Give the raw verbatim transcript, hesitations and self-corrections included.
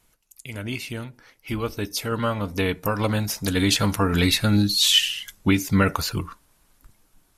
In addition, he was the chairman of the Parliament's Delegation for Relations with Mercosur.